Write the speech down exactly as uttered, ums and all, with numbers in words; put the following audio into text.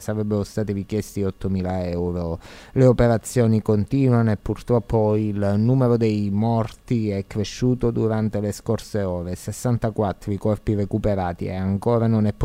sarebbero stati richiesti ottomila euro. Le operazioni continuano e purtroppo il numero dei morti è cresciuto durante le scorse ore, sessantaquattro i corpi recuperati e ancora non è